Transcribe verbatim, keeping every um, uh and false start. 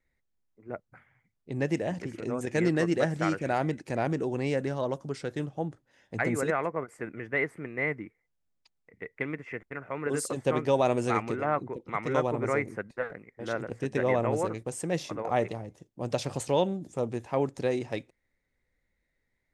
لا، النادي الاهلي، الاسم دوت اذا كان النادي بيطلق بس الاهلي كان علشان. عامل كان عامل اغنيه ليها علاقه بالشياطين الحمر، انت ايوه ليه نسيت؟ علاقه، بس مش ده اسم النادي. كلمه الشياطين الحمر ديت بص انت اصلا بتجاوب على مزاجك معمول كده، لها انت كو... بتبتدي معمول لها تجاوب على كوبي رايت، مزاجك. صدقني. ماشي، لا انت لا بتبتدي تجاوب صدقني، على دور. مزاجك، بس ماشي ادور عادي تاني. عادي، ما انت عشان خسران فبتحاول تلاقي حاجه.